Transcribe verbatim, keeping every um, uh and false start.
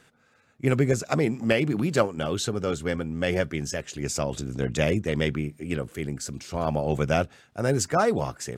You know, because, I mean, maybe we don't know. Some of those women may have been sexually assaulted in their day. They may be, you know, feeling some trauma over that. And then this guy walks in.